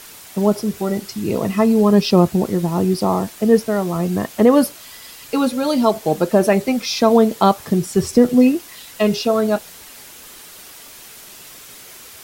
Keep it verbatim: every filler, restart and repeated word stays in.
and what's important to you and how you want to show up and what your values are. And is there alignment? And it was, it was really helpful because I think showing up consistently and showing up